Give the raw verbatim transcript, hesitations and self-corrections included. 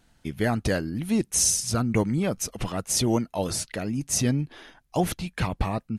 während der Lwitz-Sandomierz-Operation aus Galizien auf die Karpaten